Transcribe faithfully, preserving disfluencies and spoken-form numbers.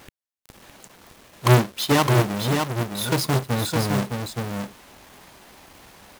Rue Pierre Brulé, soixante et onze mille